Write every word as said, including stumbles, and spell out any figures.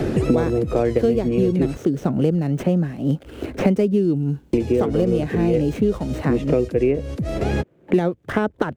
ว่าเธออยากยืมหนังสือสองเล่มนั้นใช่ไหมฉันจะยืมสองเล่มนี้ให้ในชื่อของฉันแล้วภาพตัด